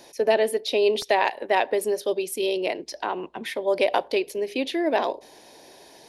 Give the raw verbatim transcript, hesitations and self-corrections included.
So that is a change that that business will be seeing, and um, I'm sure we'll get updates in the future about